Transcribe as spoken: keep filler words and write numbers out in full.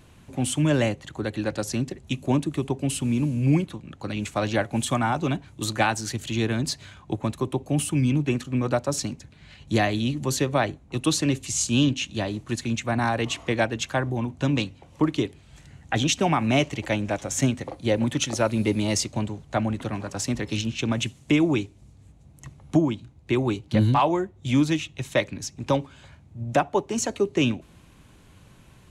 consumo elétrico daquele data center e quanto que eu estou consumindo muito, quando a gente fala de ar-condicionado, né? Os gases refrigerantes, o quanto que eu estou consumindo dentro do meu data center. E aí você vai, eu estou sendo eficiente, e aí por isso que a gente vai na área de pegada de carbono também. Por quê? A gente tem uma métrica em data center, e é muito utilizado em B M S quando está monitorando data center, que a gente chama de P U E. P U E, P U E, que uhum. é Power Usage Effectiveness. Então, da potência que eu tenho